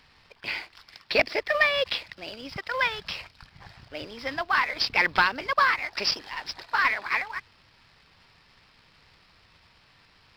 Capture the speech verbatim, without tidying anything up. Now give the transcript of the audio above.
Kip's at the lake. Lainey's at the lake. Lainey's in the water. She got her bum in the water because she loves the water, water, water.